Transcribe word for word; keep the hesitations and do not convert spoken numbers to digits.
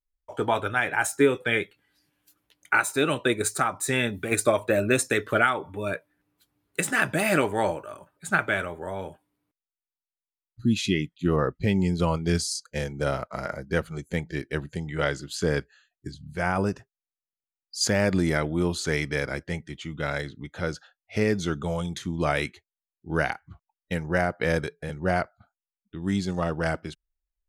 about tonight, I still think, I still don't think it's top ten based off that list they put out, but it's not bad overall, though. It's not bad overall. Appreciate your opinions on this, and uh, I definitely think that everything you guys have said is valid. Sadly, I will say that I think that you guys, because heads are going to like rap, and rap ed and rap. The reason why rap is